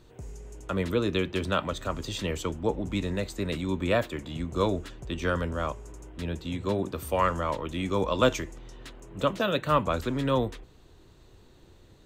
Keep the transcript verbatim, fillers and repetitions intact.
I mean, really, there, there's not much competition there. So what would be the next thing that you will be after? Do you go the German route? You know, do you go the foreign route, or do you go electric? Jump down in the comment box. Let me know